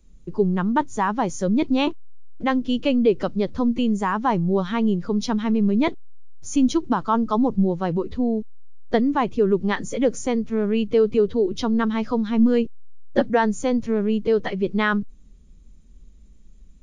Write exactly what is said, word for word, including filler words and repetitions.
Cùng nắm bắt giá vải sớm nhất nhé. Đăng ký kênh để cập nhật thông tin giá vải mùa hai nghìn không trăm hai mươi mới nhất. Xin chúc bà con có một mùa vải bội thu. Tấn vải thiều lục ngạn sẽ được Central Retail tiêu thụ trong năm hai nghìn không trăm hai mươi. Tập đoàn Central Retail tại Việt Nam